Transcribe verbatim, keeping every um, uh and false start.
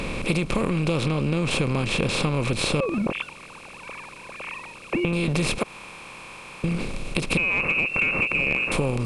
A department does not know so much as some of its sub. Despite it can form.